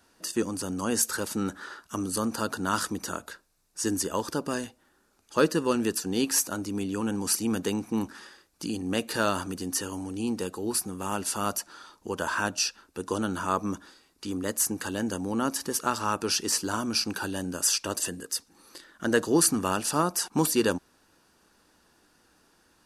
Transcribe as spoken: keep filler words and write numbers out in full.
für unser neues Treffen am Sonntagnachmittag. Sind Sie auch dabei? Heute wollen wir zunächst an die Millionen Muslime denken, die in Mekka mit den Zeremonien der großen Wallfahrt oder Hajj begonnen haben, die im letzten Kalendermonat des arabisch-islamischen Kalenders stattfindet. An der großen Wallfahrt muss jeder